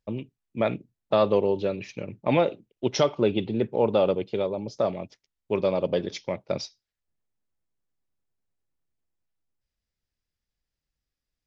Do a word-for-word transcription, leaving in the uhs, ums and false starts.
Ben daha doğru olacağını düşünüyorum. Ama uçakla gidilip orada araba kiralanması daha mantıklı. Buradan arabayla çıkmaktansa.